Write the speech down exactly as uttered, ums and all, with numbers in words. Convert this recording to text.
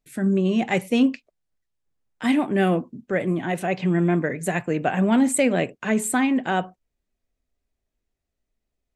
for me, I think, I don't know, Britton, if I can remember exactly, but I want to say like I signed up